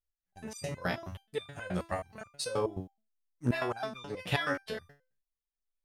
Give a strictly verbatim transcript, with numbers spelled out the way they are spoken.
in the same round. Yeah, I have no problem with that. So now when I'm building a character,